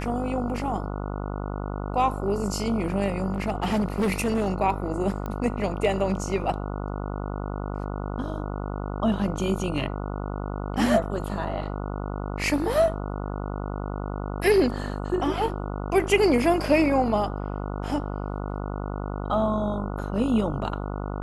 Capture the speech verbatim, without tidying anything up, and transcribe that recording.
生用不上，刮胡子机女生也用不上啊！你不是真的用刮胡子那种电动机吧？哦哟，很接近哎，你很会猜哎。什么？啊？不是这个女生可以用吗？哦，可以用吧。